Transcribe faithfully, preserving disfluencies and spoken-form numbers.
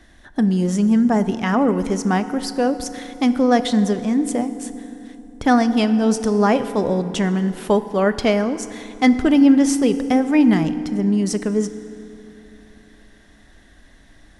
amusing him by the hour with his microscopes and collections of insects, telling him those delightful old German folklore tales, and putting him to sleep every night to the music of his